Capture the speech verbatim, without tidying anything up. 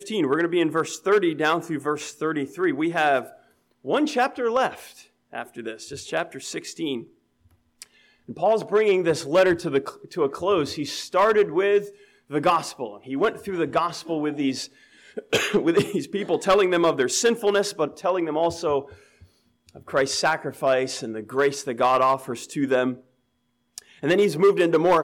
We're going to be in verse thirty down through verse thirty-three. We have one chapter left after this, just chapter sixteen. And Paul's bringing this letter to the to a close. He started with the gospel. He went through the gospel with these with these people, telling them of their sinfulness, but telling them also of Christ's sacrifice and the grace that God offers to them. And then he's moved into more